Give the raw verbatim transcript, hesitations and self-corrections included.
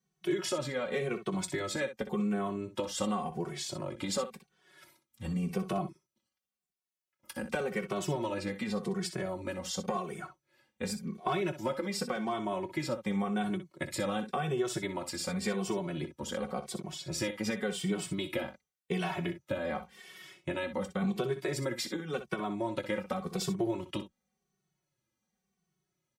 Yksi asia ehdottomasti on se, että kun ne on tuossa naapurissa noi kisat, niin tota, tällä kertaa suomalaisia kisaturisteja on menossa paljon. Ja sit aina, vaikka missä päin maailmaa on ollut kisat, niin mä oon nähnyt, että siellä on aina jossakin matsissa, niin siellä on Suomen lippu siellä katsomossa. Ja se, sekös jos mikä elähdyttää ja, ja näin poispäin. Mutta nyt esimerkiksi yllättävän monta kertaa, kun tässä on puhunut